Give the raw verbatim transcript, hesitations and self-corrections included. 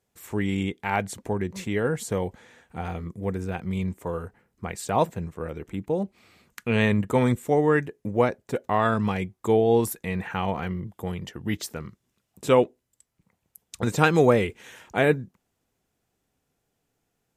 free ad-supported tier. So um, what does that mean for myself and for other people? And going forward, what are my goals and how I'm going to reach them? So the time away, I had